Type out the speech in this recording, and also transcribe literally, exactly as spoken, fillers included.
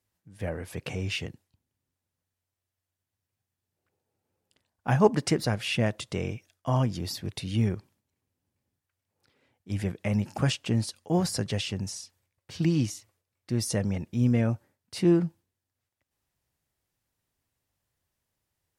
verification. I hope the tips I've shared today are useful to you. If you have any questions or suggestions, please do send me an email to